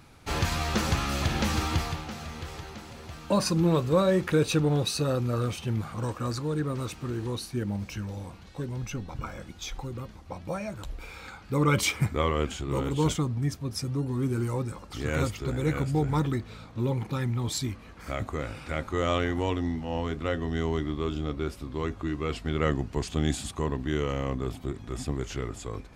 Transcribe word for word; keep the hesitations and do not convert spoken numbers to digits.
osam nula dva i krećemo sa današnjim rock razgovorima. Naš prvi gost je Momčilo. Koji Momčilo? Babajagić. Koji Bab... Babajaga? Dobro večer. Dobro večer. Dobro došao. Nismo se dugo vidjeli ovdje. Što, jeste, što bi rekao Bob Marley, long time no see. Tako je, tako je, ali volim, ovaj, drago mi je uvijek da dođe na deset dvojku i baš mi je drago, pošto nisam skoro bio, da, da sam večerac ovdje.